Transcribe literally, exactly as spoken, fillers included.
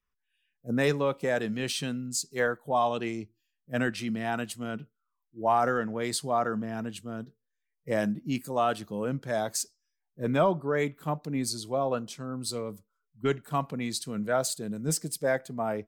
And they look at emissions, air quality, energy management, water and wastewater management, and ecological impacts. And they'll grade companies as well in terms of good companies to invest in. And this gets back to my